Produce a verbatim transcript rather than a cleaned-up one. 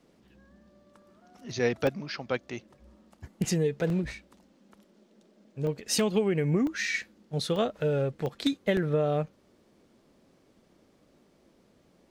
J'avais pas de mouche empaquetée. Tu n'avais pas de mouche. Donc, si on trouve une mouche, on saura euh, pour qui elle va.